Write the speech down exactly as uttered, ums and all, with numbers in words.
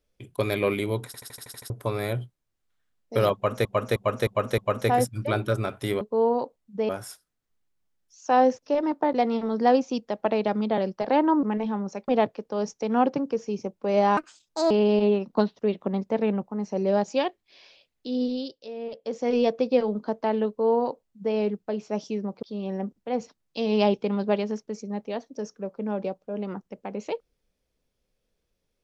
con el olivo que se poner, pero Eh, aparte, aparte, aparte, aparte, aparte que ¿sabes sean qué? plantas nativas. Algo de, ¿sabes qué? Me planeamos la visita para ir a mirar el terreno, manejamos a mirar que todo esté en orden, que sí se pueda eh, construir con el terreno con esa elevación. Y eh, ese día te llevo un catálogo del paisajismo que hay en la empresa. Eh, ahí tenemos varias especies nativas, entonces creo que no habría problema, ¿te parece?